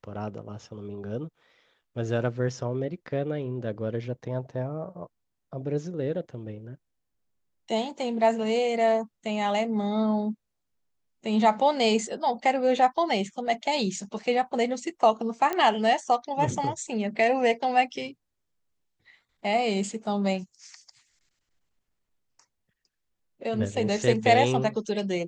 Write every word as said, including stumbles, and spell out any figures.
temporada lá, se eu não me engano. Mas era a versão americana ainda, agora já tem até a, a brasileira também, né? Tem, tem brasileira, tem alemão, tem japonês. Eu não quero ver o japonês, como é que é isso? Porque japonês não se toca, não faz nada, não é só conversando assim. Eu quero ver como é que é esse também. Eu não sei, Devem deve ser ser interessante a bem, cultura dele.